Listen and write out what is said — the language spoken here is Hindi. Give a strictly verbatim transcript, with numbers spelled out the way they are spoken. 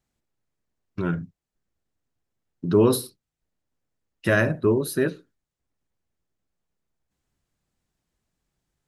हाँ। दोस्त। क्या है दो सिर?